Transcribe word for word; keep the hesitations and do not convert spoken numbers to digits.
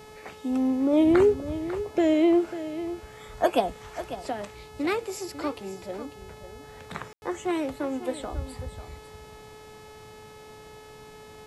Moo, boo. Okay, okay. So, you know this is Cockington. I'll show you some of the shops.